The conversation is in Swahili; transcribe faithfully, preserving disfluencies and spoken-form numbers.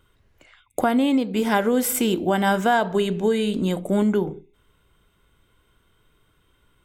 Kwa nini biharusi wanavaa buibui nyekundu?